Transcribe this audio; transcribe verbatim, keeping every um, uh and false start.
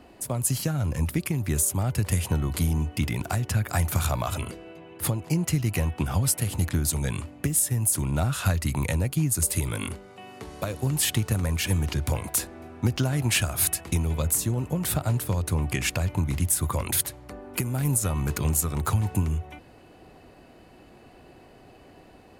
zwanzig Jahren entwickeln wir smarte Technologien, die den Alltag einfacher machen. Von intelligenten Haustechniklösungen bis hin zu nachhaltigen Energiesystemen. Bei uns steht der Mensch im Mittelpunkt. Mit Leidenschaft, Innovation und Verantwortung gestalten wir die Zukunft. Gemeinsam mit unseren Kunden